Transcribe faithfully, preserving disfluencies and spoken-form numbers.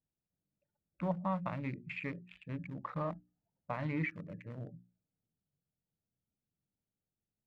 多花繁缕是石竹科繁缕属的植物。